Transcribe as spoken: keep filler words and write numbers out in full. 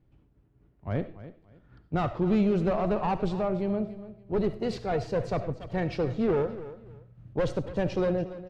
Right? Now, could we use the other opposite argument? What if this guy sets up a potential here? What's the potential in it?